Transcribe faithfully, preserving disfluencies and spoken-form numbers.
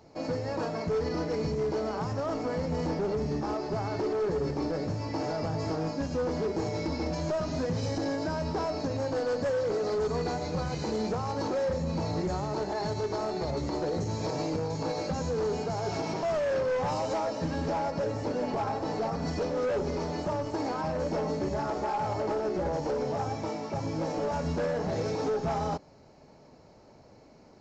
Something higher, something out power, the normal one. Something like the hate of